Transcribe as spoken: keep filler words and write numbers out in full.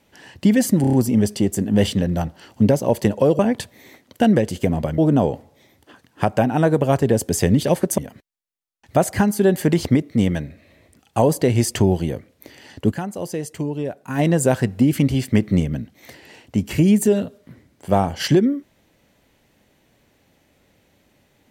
Die wissen, wo sie investiert sind, in welchen Ländern. Und das auf den Euro-Markt, dann melde dich gerne mal bei mir. Oh genau. Hat dein Anlageberater das bisher nicht aufgezeigt? Was kannst du denn für dich mitnehmen aus der Historie? Du kannst aus der Historie eine Sache definitiv mitnehmen. Die Krise war schlimm.